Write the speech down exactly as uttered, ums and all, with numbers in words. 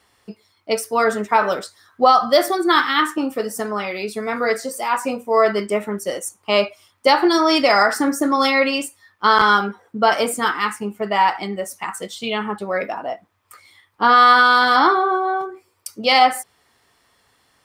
explorers and travelers. Well, this one's not asking for the similarities. Remember, it's just asking for the differences, okay? Definitely there are some similarities, um, but it's not asking for that in this passage, so you don't have to worry about it. Uh, yes.